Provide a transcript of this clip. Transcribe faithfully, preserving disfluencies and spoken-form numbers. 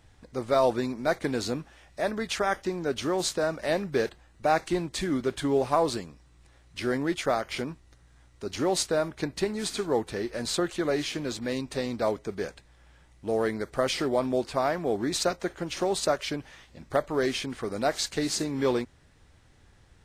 the valving mechanism and retracting the drill stem and bit back into the tool housing. During retraction, the drill stem continues to rotate and circulation is maintained out the bit. Lowering the pressure one more time will reset the control section in preparation for the next casing milling.